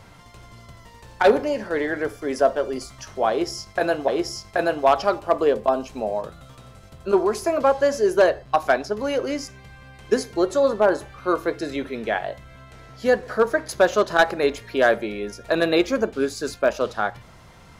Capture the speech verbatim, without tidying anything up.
I would need Herdier to freeze up at least twice, and then twice, and then Watchog probably a bunch more. And the worst thing about this is that, offensively at least, this Blitzle is about as perfect as you can get. He had perfect special attack and H P I Vs, and the nature that boosts his special attack